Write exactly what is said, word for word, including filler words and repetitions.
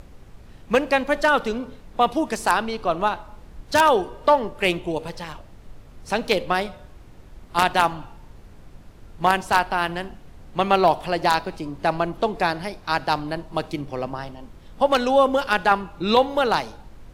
เหมือนกันพระเจ้าถึงมาพูดกับสามีก่อนว่าเจ้าต้องเกรงกลัวพระเจ้าสังเกตไหมอาดัมมารซาตานนั้นมันมาหลอกภรรยาก็จริงแต่มันต้องการให้อาดัมนั้นมากินผลไม้นั้นเพราะมันรู้ว่าเมื่ออาดัมล้มเมื่อไหร่